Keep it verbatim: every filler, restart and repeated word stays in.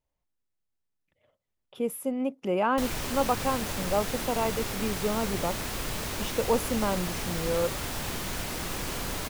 Kesinlikle. Yani şuna bakar mısın? Galatasaray'daki vizyona bir bak. İşte Osimhen düşünüyor.